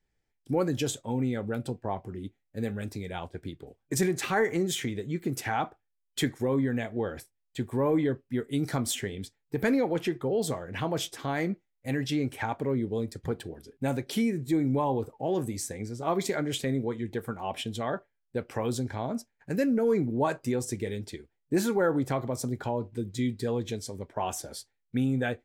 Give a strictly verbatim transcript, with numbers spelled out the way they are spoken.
It's more than just owning a rental property and then renting it out to people. It's an entire industry that you can tap to grow your net worth, to grow your, your income streams, depending on what your goals are and how much time, energy, and capital you're willing to put towards it. Now, the key to doing well with all of these things is obviously understanding what your different options are, the pros and cons, and then knowing what deals to get into. This is where we talk about something called the due diligence of the process, meaning that